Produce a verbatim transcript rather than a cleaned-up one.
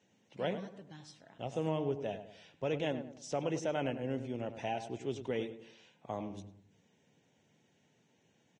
Right? They want the best for us. Nothing wrong with that. But again, somebody said on an interview in our past, which was great, um,